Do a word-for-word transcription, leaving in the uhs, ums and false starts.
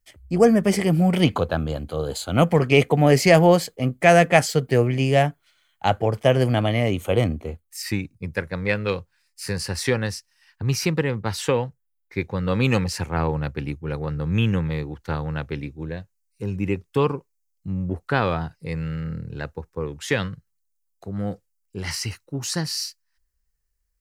Igual me parece que es muy rico también todo eso, ¿no? Porque es como decías vos, en cada caso te obliga a aportar de una manera diferente. Sí, intercambiando sensaciones. A mí siempre me pasó que cuando a mí no me cerraba una película, cuando a mí no me gustaba una película, el director buscaba en la postproducción como las excusas